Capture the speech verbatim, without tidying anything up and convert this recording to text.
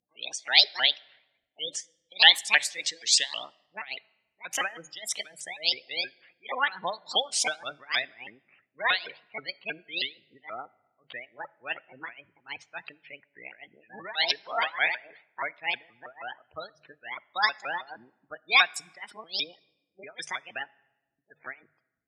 Yes, right? Like, it's, it has texture to the show. Right. That's what I was just gonna say. It, you know what? The whole, whole show was rhyming. Right. Because it can be, you know, okay, what, what am I, am I stuck in Shakespeare? And, you know, right, right, right. Or trying to opposed to that. But, um, but yeah, it's definitely, we always talk about different